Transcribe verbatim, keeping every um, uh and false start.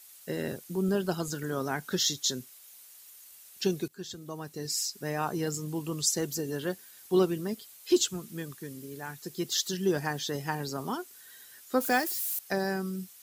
e, bunları da hazırlıyorlar kış için. Çünkü kışın domates veya yazın bulduğunuz sebzeleri bulabilmek hiç mümkün değil. Artık yetiştiriliyor her şey her zaman. Fakat e,